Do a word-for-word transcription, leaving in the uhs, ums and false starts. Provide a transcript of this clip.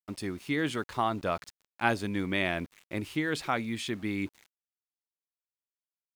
to here's your conduct as a new man, and here's how you should be